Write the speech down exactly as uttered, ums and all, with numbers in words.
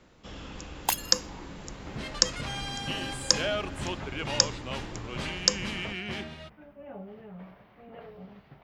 сердцу тревожно в груди.